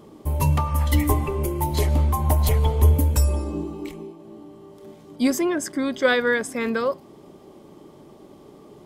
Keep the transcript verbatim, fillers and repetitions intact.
Using a screwdriver as handle,